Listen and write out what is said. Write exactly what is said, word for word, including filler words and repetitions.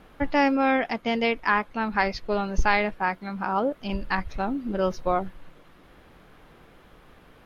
Mortimer attended Acklam High School on the site of Acklam Hall in Acklam, Middlesbrough.